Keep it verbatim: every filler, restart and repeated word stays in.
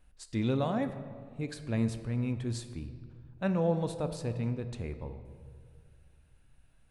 "Still alive?" he explained, springing to his feet and almost upsetting the table.